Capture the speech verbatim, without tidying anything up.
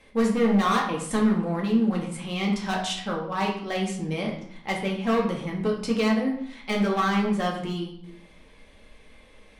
Was there not a summer morning when his hand touched her white lace mitt as they held the hymn book together, and the lines of the